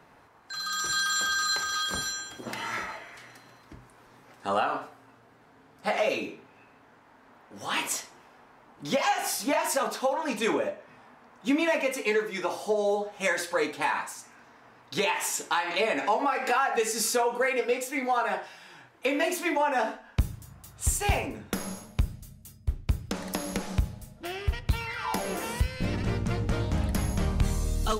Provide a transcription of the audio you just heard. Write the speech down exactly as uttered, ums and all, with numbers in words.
Hello? Hey! What? Yes! Yes, I'll totally do it! You mean I get to interview the whole Hairspray cast? Yes, I'm in. Oh my god, this is so great. It makes me wanna... It makes me wanna... sing. Oh,